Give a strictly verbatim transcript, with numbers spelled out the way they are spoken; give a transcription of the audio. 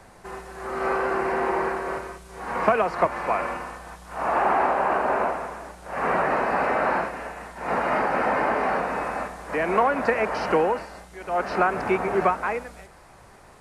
Völlers Kopfball. Der neunte Eckstoß für Deutschland gegenüber einem